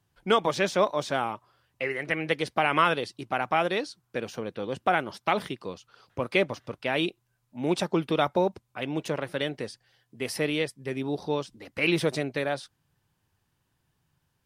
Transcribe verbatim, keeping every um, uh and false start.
No, pues eso, o sea, evidentemente que es para madres y para padres, pero sobre todo es para nostálgicos. ¿Por qué? Pues porque hay mucha cultura pop, hay muchos referentes de series, de dibujos, de pelis ochenteras